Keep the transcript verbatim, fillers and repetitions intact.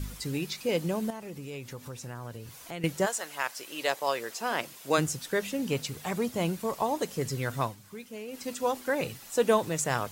to each kid, no matter the age or personality. And it doesn't have to eat up all your time. One subscription gets you everything for all the kids in your home, pre-K to twelfth grade. So don't miss out.